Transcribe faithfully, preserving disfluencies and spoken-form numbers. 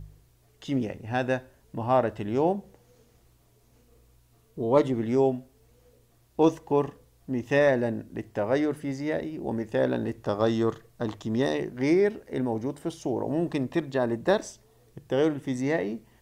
كيميائي. هذا مهارة اليوم. وواجب اليوم: اذكر مثالا للتغير الفيزيائي ومثالا للتغير الكيميائي غير الموجود في الصورة. وممكن ترجع للدرس التغير الفيزيائي